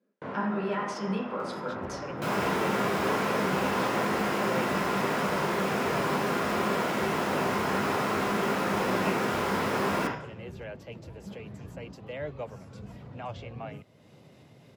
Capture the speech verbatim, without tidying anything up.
Een reactie niet in Israel take to the streets and say to their government, not in mine.